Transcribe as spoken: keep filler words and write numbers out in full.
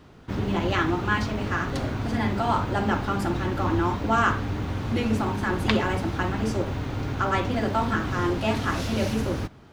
มีหลายอย่างมากๆใช่ไหมคะเพราะฉะนั้นก็ลำดับความสำคัญก่อนเนาะว่าหนึ่ง สอง สาม สี่อะไรสำคัญมากที่สุดอะไรที่เราจะต้องหาทางแก้ไขให้เร็วที่สุด